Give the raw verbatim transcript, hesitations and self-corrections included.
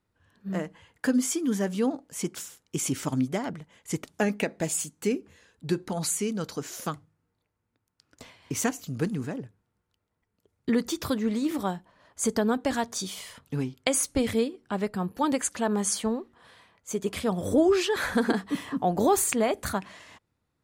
Mmh. Euh, comme si nous avions, cette, et c'est formidable, cette incapacité de penser notre fin. Et ça, c'est une bonne nouvelle. Le titre du livre, c'est un impératif. Oui. Espérer, avec un point d'exclamation, c'est écrit en rouge, en grosses lettres.